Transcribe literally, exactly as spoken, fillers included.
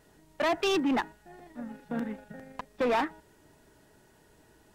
ಪ್ರತಿದಿನ. ಸರಿ ಜಯ,